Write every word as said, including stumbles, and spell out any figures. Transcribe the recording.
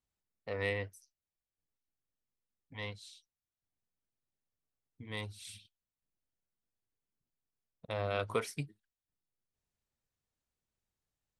تمام. ماشي. ماشي. آه كرسي.